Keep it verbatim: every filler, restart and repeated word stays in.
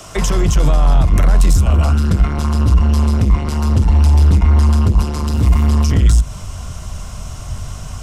Čovičová, Bratislava. Cheese.